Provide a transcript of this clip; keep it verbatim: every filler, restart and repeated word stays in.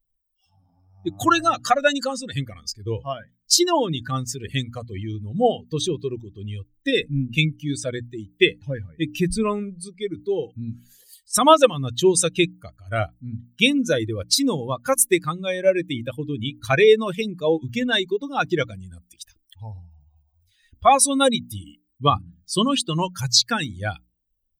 でこれが体に関する変化なんですけど、はい、知能に関する変化というのも年を取ることによって研究されていて、うんはいはい、で結論付けると、さまざまな調査結果から、うん、現在では知能はかつて考えられていたほどに加齢の変化を受けないことが明らかになってきた。はあ、パーソナリティはその人の価値観や